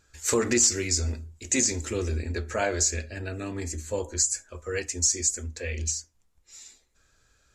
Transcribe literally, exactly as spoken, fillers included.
For this reason, it is included in the privacy and anonymity-focused operating system Tails.